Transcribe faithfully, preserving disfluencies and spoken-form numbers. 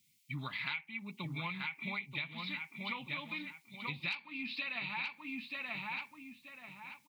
You were happy with the one-point deficit, Joe Philbin? Is that what you said at half? What you said at half? What you said at half?